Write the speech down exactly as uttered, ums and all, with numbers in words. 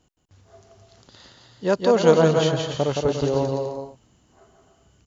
Я, Я тоже раньше хорошо делал.